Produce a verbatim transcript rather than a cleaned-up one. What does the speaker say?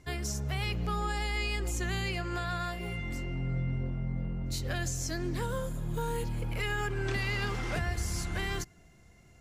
Make my way into your mind, just to know what you knew.